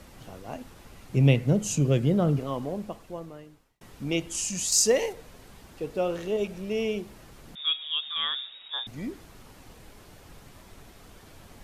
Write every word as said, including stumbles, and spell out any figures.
travail. Et maintenant, tu reviens dans le grand monde par toi-même. Mais tu sais que tu as réglé